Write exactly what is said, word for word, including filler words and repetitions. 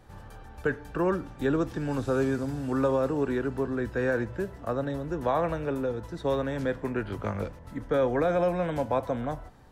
Petrol எழுபத்தி மூணு சதவீதம் உள்ளவாறு ஒரு எரிபொருளை தயாரித்து அதனை வந்து வாகனங்களில் வச்சு சோதனையை மேற்கொண்டுட்டு இருக்காங்க. இப்போ உலகளவில் நம்ம பார்த்தோம்னா